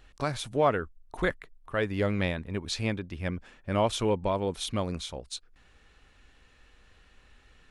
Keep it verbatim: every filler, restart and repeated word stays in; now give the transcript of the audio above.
"Glass of water, quick!" cried the young man, and it was handed to him, and also a bottle of smelling salts.